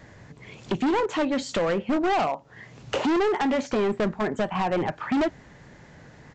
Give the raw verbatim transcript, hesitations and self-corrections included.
If you don't tell your story, who will? Cannon understands the importance of having a primitive